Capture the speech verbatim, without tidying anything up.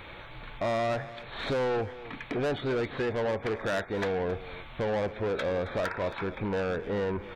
Uh, so, eventually, like say if I want to put a Kraken or if I want to put a Cyclops or a Chimera in,